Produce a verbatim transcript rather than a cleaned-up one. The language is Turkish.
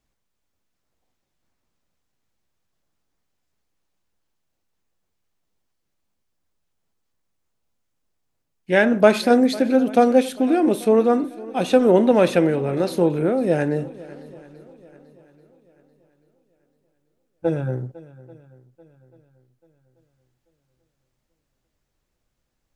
Yani başlangıçta biraz utangaçlık oluyor ama sonradan aşamıyor. Onu da mı aşamıyorlar? Nasıl oluyor? Yani he.